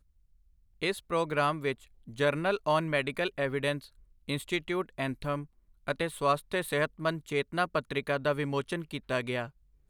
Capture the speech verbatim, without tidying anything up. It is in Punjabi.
ਇਸ ਪ੍ਰੋਗਰਾਮ ਵਿੱਚ ਜਰਨਲ ਆਨ ਮੈਡੀਕਲ ਐਵੀਡੈਂਸ, ਇੰਸਟੀਟਿਊਟ ਐਂਥਮ ਅਤੇ ਸਵਾਸਥਯ ਸਿਹਤਮੰਦ ਚੇਤਨਾ ਪੱਤ੍ਰਿਕਾ ਦਾ ਵਿਮੋਚਨ ਕੀਤਾ ਗਿਆ।